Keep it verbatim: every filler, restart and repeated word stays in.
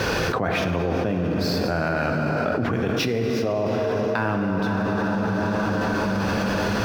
questionable things um, with a jigsaw, and